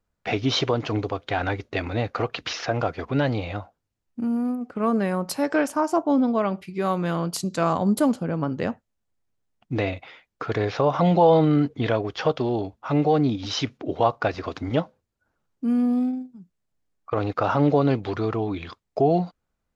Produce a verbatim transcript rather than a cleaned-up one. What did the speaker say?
백이십 원 정도밖에 안 하기 때문에 그렇게 비싼 가격은 아니에요. 음, 그러네요. 책을 사서 보는 거랑 비교하면 진짜 엄청 저렴한데요? 네. 그래서 한 권이라고 쳐도 한 권이 이십오 화까지거든요. 음, 그러니까 한 권을 무료로 읽고